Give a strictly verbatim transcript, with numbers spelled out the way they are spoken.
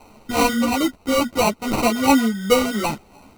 ನಾನು ಮಾಡಿದ ಕೇಕ್ ಯಾಕೆ ಸರಿಯಾಗಿ ಇದ್ದೇ ಇಲ್ಲ.